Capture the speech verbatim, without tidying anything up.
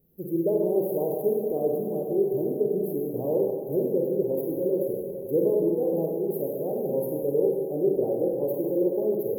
જિલ્લામાં સ્વાસ્થ્યની કાળજી માટે ઘણી બધી સુવિધાઓ, ઘણી બધી હોસ્પિટલો છે, જેમાં મોટાભાગની સરકારી હોસ્પિટલો અને પ્રાઇવેટ હોસ્પિટલો પણ છે.